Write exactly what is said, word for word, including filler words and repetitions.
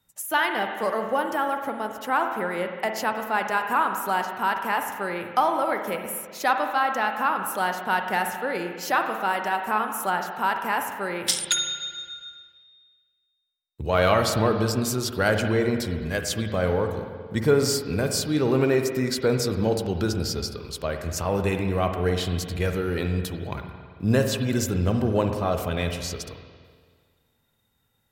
Sign up for a one dollar per month trial period at shopify.com slash podcast free. All lowercase. Shopify.com slash podcast free. Shopify.com slash podcast free. Why are smart businesses graduating to NetSuite by Oracle? Because NetSuite eliminates the expense of multiple business systems by consolidating your operations together into one. NetSuite is the number one cloud financial system.